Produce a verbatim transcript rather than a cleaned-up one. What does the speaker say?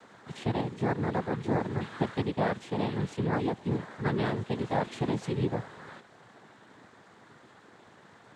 Sarà la buongiorno, fatta di torce non si noia più, ma neanche di torce si vive.